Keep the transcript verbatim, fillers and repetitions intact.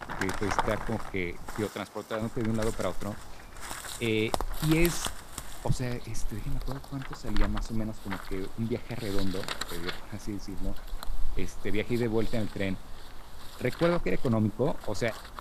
que puede estar como que yo transportándote de un lado para otro. Eh, y es, o sea, este, déjenme acuerdo cuánto salía más o menos como que un viaje redondo, así decirlo, este, viaje y de vuelta en el tren. Recuerdo que era económico, o sea,